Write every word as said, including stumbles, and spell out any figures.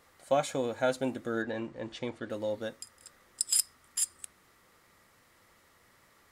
The flash hole has been deburred and, and chamfered a little bit.